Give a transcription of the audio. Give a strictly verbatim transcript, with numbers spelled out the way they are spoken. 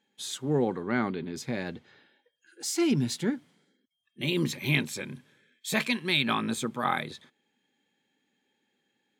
swirled around in his head. "Say, mister." "Name's Hanson. Second mate on the Surprise.